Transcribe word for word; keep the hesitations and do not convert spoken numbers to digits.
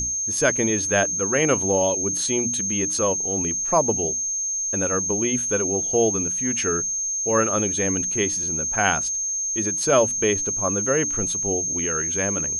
The second is that the reign of law would seem to be itself only probable, and that our belief that it will hold in the future, or in unexamined cases in the past, is itself based upon the very principle we are examining.